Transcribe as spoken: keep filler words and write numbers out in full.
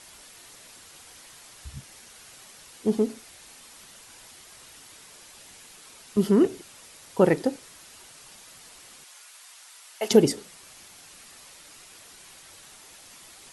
Ujú. Ujú. Correcto. El chorizo.